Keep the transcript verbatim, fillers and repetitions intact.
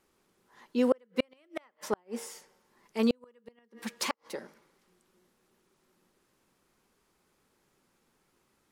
You would have been in that place, and you would have been the protector.